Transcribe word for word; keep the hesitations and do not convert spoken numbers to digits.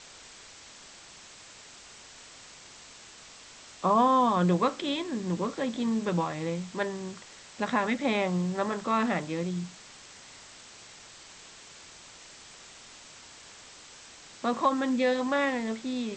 อ๋อหนูก็กินหนูก็เคยกินบ่อยๆเลยมันราคาไม่แพงแล้วมันก็อาหารเยอะดีบางคนมันเยอะมากเลยนะพี่